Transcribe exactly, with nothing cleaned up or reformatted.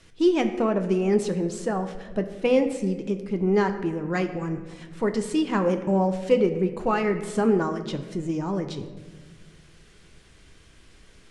He had thought of the answer himself, but fancied it could not be the right one, for to see how it all fitted required some knowledge of physiology.